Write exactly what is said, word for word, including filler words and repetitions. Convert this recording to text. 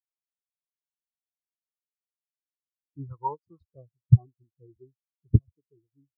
We have also started contemplating the possibility